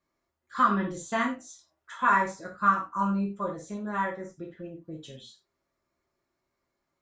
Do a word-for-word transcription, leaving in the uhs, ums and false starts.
Common descent tries to account only for the similarities between creatures.